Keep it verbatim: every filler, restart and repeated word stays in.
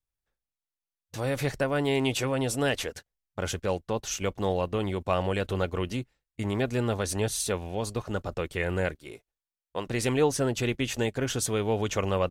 «Твое фехтование ничего не значит», — прошипел тот, шлепнул ладонью по амулету на груди и немедленно вознесся в воздух на потоке энергии. Он приземлился на черепичной крыше своего вычурного